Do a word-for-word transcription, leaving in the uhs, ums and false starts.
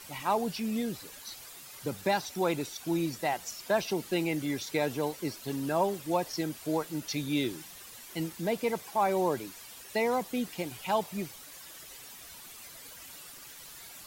How would you use it? The best way to squeeze that special thing into your schedule is to know what's important to you and make it a priority. Therapy can help you